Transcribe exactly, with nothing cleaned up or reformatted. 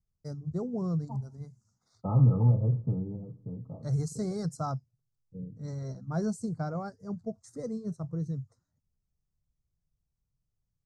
É, não deu um ano ainda, né? Ah, não, é recente, é recente, cara. É recente, sabe? É. É, mas assim, cara, é um pouco diferente, sabe? Por exemplo,